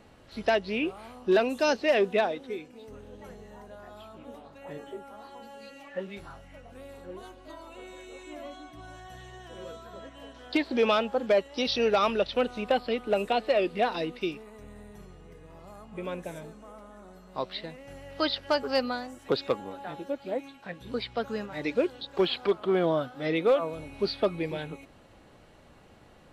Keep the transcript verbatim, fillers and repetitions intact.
सीता जी लंका से अयोध्या आई थी। किस विमान पर बैठ के श्री राम लक्ष्मण सीता सहित लंका से अयोध्या आई थी? विमान का नाम? ऑप्शन पुष्पक विमान। पुष्पक विमान, वेरी गुड, राइट। पुष्पक विमान, वेरी गुड। पुष्पक विमान, वेरी गुड। पुष्पक विमान।